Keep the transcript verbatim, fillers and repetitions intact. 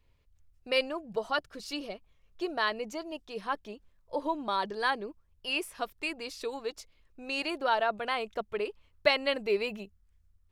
ਮੈਨੂੰ ਬਹੁਤ ਖੁਸ਼ੀ ਹੈ ਕਿ ਮੈਨੇਜਰ ਨੇ ਕਿਹਾ ਕੀ ਉਹ ਮਾਡਲਾਂ ਨੂੰ ਇਸ ਹਫ਼ਤੇ ਦੇ ਸ਼ੋਅ ਵਿੱਚ ਮੇਰੇ ਦੁਆਰਾ ਬਣਾਏ ਕੱਪੜੇ ਪਹਿਨਣ ਦੇਵੇਗੀ।